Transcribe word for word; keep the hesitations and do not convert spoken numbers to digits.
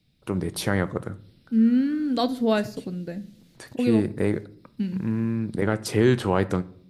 좀 내 취향이었거든. 음, 나도 좋아했어, 특히 근데. 거기 막, 특히 내 음, 음 내가 제일 좋아했던